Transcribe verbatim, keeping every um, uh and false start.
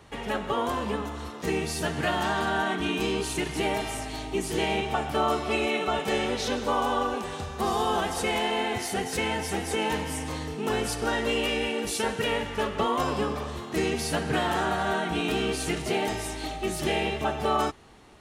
Тобою ты собрание сердец, излей потоки воды живой. О, Отец, Отец, Отец, мы склонимся пред Тобою, ты собрание сердец, излей потоки.